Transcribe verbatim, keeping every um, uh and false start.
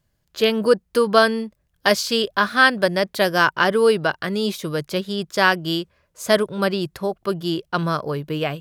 ꯆꯦꯡꯒꯨꯠꯇꯨꯚꯟ ꯑꯁꯤ ꯑꯍꯥꯟꯕ ꯅꯠꯇ꯭ꯔꯒ ꯑꯔꯣꯏꯕ ꯑꯅꯤꯁꯨꯕ ꯆꯍꯤꯆꯥꯒꯤ ꯁꯔꯨꯛ ꯃꯔꯤ ꯊꯣꯛꯄꯒꯤ ꯑꯃ ꯑꯣꯏꯕ ꯌꯥꯏ꯫